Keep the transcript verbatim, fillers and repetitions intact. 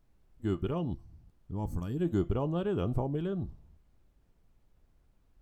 Gudbrand. Det var flere Gudbrand her i den familien.